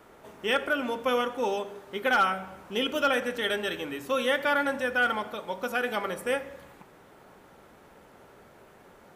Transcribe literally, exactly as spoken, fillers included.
April ముప్పై వరకు ఇక్కడ నిలుపుదల అయితే చేయడం జరిగింది. సో ఏ కారణం చేత అని ఒక్క ఒక్కసారి గమనిస్తే